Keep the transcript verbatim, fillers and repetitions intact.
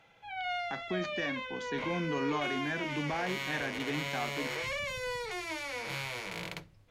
A quel tempo, secondo Lorimer, Dubai era diventato